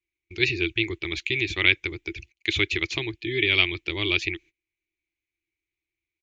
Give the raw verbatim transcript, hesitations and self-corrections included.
on tõsiselt pingutamas kinnisvaraettevõtted, kes otsivad samuti üürielamute vallas